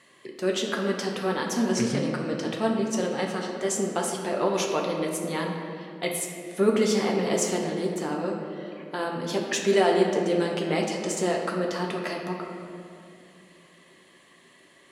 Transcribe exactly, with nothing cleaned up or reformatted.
deutsche Kommentatoren anzuhören, was nicht an den Kommentatoren liegt, sondern einfach dessen, was ich bei Eurosport in den letzten Jahren als wirklicher M L S-Fan erlebt habe. Ähm, ich habe Spiele erlebt, in denen man gemerkt hat, dass der Kommentator keinen Bock